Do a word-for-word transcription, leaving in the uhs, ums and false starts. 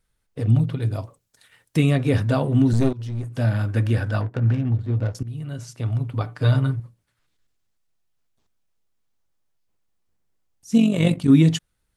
É muito legal. Tem a Gerdau, o Museu de- da, da Gerdau também, Museu das Minas, que é muito bacana. Sim, é que eu ia te